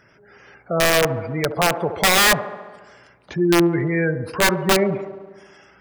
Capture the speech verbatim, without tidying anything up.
of the Apostle Paul to his protege,